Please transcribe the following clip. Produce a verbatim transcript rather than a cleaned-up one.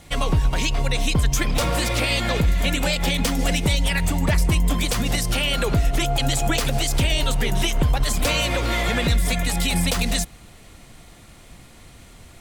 A hit with a hit, a trip with this candle. Anywhere can't do anything, attitude I stick to gets me this candle. Lit in this wick of this candle's been lit by this candle. Eminem sick, this kid sick, and this